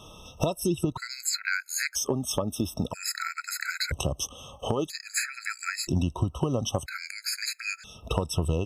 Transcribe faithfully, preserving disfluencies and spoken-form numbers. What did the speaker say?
Herzlich willkommen zu der sechsundzwanzigsten Ausgabe des Culture Clubs. Heute in die Kulturlandschaft Hamburgs. Ich bin Tor zur Welt.